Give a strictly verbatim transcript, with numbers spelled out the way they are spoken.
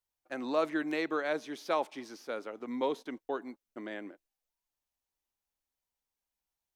and love your neighbor as yourself, Jesus says, are the most important commandments.